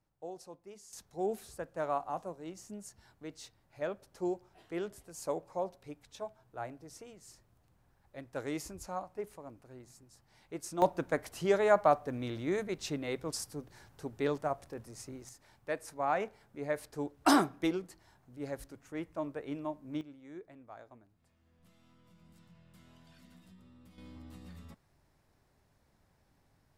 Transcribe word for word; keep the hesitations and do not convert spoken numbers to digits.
Also, this proves that there are other reasons which help to build the so-called picture Lyme disease. And the reasons are different reasons. It's not the bacteria, but the milieu which enables to, to build up the disease. That's why we have to build, we have to treat on the inner milieu environment.